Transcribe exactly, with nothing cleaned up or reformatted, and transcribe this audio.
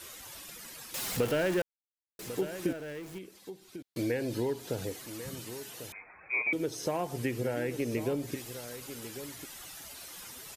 बताया जा बताया जा रहा है कि उक्त मेन रोड का है मेन रोड का जो में साफ दिख रहा है कि निगम दिख रहा है कि निगम